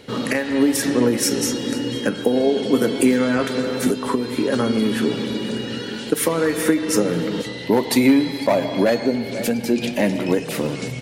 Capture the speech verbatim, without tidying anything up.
and recent releases, and all with an ear out for the quirky and unusual. The Friday Freak Zone, brought to you by Raglan Vintage and Retro.